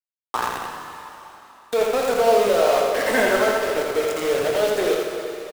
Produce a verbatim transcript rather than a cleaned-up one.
So first of all, uh, namaste, namaste.